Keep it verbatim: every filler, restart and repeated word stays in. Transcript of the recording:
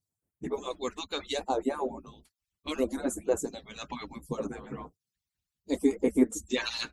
Tipo, me acuerdo que había, había uno, o no quiero decir la escena, ¿verdad? Porque es muy fuerte, pero es que, es que ya